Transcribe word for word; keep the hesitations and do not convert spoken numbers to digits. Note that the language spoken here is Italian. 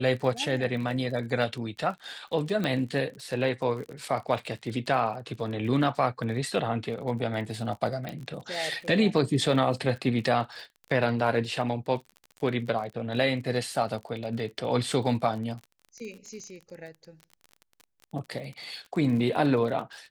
lei può accedere in maniera gratuita. Ovviamente, se lei poi fa qualche attività, tipo nel Luna Park o nei ristoranti, ovviamente sono a pagamento. Certo, Da lì poi certo. ci sono altre attività per andare, diciamo, un po' fuori Brighton. Lei è interessata a quello, ha detto, o il suo compagno? Sì, sì, sì, corretto. Ok, quindi allora.